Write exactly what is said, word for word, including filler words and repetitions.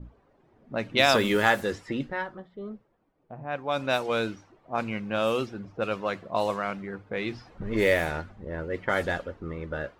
Like, yeah. So you had the C PAP machine? I had one that was on your nose instead of like all around your face. Yeah, yeah. They tried that with me, but